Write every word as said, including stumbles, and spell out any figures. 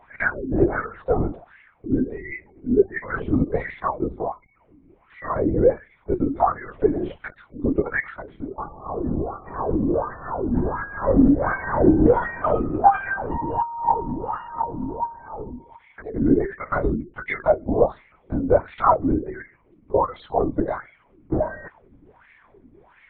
And that's how really for us once again.